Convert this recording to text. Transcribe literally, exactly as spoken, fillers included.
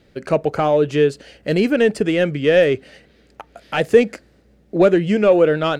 a couple colleges, and even into the N B A. I think whether you know it or not,